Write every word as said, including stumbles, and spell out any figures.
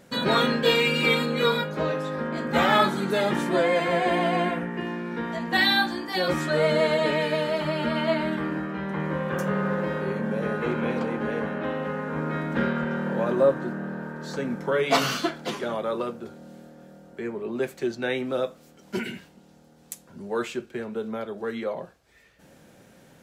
One day in your clutch and thousands elsewhere, and thousands elsewhere. Amen, amen, amen. Oh, I love to sing praise to God. I love to be able to lift His name up and worship Him. Doesn't matter where you are.